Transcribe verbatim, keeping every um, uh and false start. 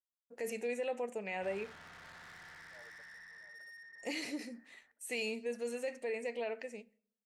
Que sí tuviste la oportunidad de ir. Claro, la tengo, la tengo. Sí, después de esa experiencia, claro que sí.